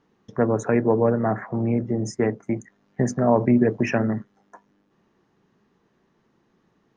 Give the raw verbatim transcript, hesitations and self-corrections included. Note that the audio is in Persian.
لباسهای با بار مفهومی جنسیتی، اسم آبی بپوشانم